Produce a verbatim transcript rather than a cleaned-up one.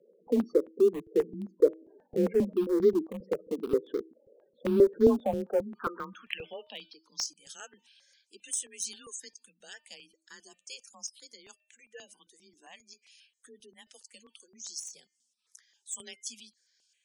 concerté des pianistes afin de dérouler des concertos de Grosso. Son influence en Italie comme dans toute l'Europe a été considérable et peut se mesurer au fait que Bach a adapté et transcrit d'ailleurs plus d'œuvres de Vivaldi que de n'importe quel autre musicien. Son activité